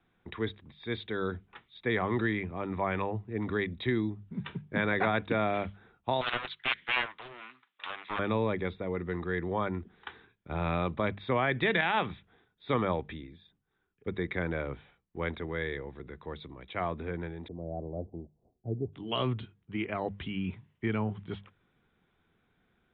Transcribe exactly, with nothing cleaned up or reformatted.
Twisted Sister, Stay Hungry on vinyl in grade two. And I got uh, Hall and Oates Big Bam Boom on vinyl. I guess that would have been grade one. Uh, but so I did have some L Ps, but they kind of went away over the course of my childhood and into my adolescence. I just loved the L P, you know, just